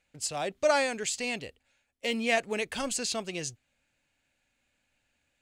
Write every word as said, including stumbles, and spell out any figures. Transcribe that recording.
side, but I understand it. And yet, when it comes to something as